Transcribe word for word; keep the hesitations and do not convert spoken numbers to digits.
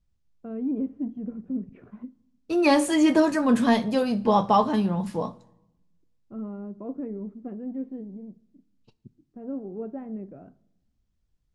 呃，一年四季都这么穿。一年四季都这么穿，就是薄薄款羽绒服。呃，薄款羽绒服，反正就是一，反正我我在那个